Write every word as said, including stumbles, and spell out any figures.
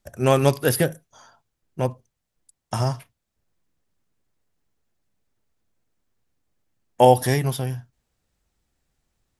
No, no, es que, no, ajá, ok, no sabía.